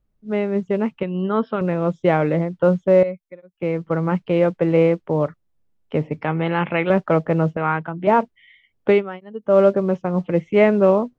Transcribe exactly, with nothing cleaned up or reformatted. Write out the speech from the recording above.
me mencionas que no son negociables, entonces creo que por más que yo pelee por que se cambien las reglas, creo que no se van a cambiar. Pero imagínate todo lo que me están ofreciendo.